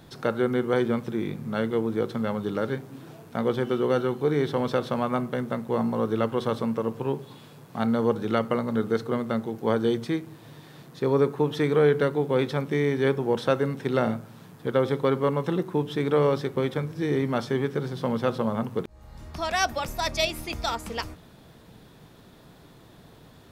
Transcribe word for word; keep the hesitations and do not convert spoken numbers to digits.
कार्यनिर्वाही जंत्री नायक बाबू जी अच्छा आम जिले में सहित जोगाजोग कर समस्या समाधान आम जिला प्रशासन तरफ मान्यवर जिलापाल निर्देश क्रमे कहुई सी बोधे खूब शीघ्र यहाँ को जेहेतु वर्षा दिन थिला सेटा से कर खूब शीघ्र से कहते मसे भितर से समस्या समाधान कर खरा वर्षा जाई शीत आसिला